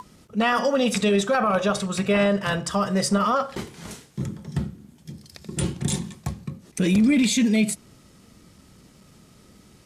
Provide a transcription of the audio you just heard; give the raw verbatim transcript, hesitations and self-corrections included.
Now all we need to do is grab our adjustables again and tighten this nut up. But you really shouldn't need to